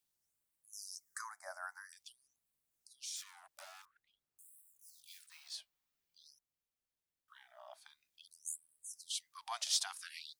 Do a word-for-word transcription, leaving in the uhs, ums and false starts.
go together, and they're so uh, you have these ran off and a bunch of stuff that